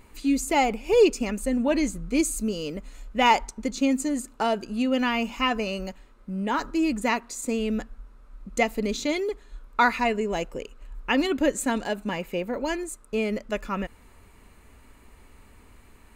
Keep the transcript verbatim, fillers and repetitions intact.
if you said, hey, Tamsin, what does this mean? That the chances of you and I having not the exact same definition are highly likely. I'm going to put some of my favorite ones in the comment.